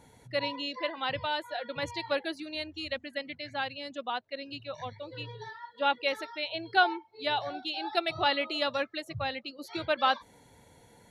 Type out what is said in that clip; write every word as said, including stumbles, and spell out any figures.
करेंगी। फिर हमारे पास डोमेस्टिक वर्कर्स यूनियन की रिप्रेजेंटेटिव्स आ रही हैं जो बात करेंगी कि औरतों की जो आप कह सकते हैं इनकम या उनकी इनकम इक्वालिटी या वर्क प्लेस इक्वालिटी, उसके ऊपर बात